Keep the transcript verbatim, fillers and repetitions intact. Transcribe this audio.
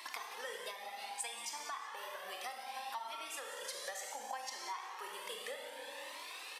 Cả lời nhắn dành cho bạn bè và người thân. Còn ngay bây giờ thì chúng ta sẽ cùng quay trở lại với những tin tức.